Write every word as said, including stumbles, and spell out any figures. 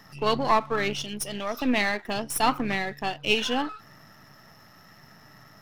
global operations in North America, South America, Asia,